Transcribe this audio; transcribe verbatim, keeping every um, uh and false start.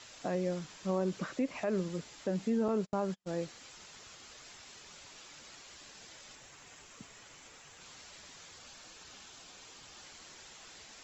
ايوه، هو التخطيط حلو بس التنفيذ هو اللي صعب شويه.